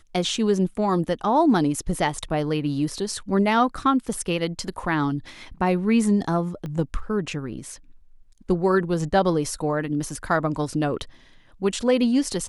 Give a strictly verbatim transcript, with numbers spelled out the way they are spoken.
as she was informed that all monies possessed by Lady Eustace were now confiscated to the crown by reason of the perjuries. The word was doubly scored in Missus Carbuncle's note, which Lady Eustace